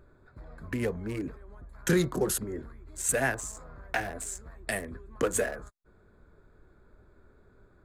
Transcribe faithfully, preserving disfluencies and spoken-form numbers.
Be a meal, three course meal, sass, ass, and pizzazz.